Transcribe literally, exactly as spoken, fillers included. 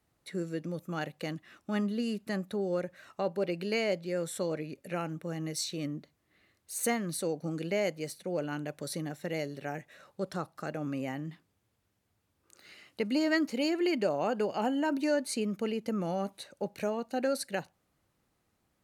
huvud mot marken och en liten tår av både glädje och sorg rann på hennes kind. Sen såg hon glädjestrålande på sina föräldrar och tackade dem igen. Det blev en trevlig dag då alla bjöds in på lite mat och pratade och skrattade.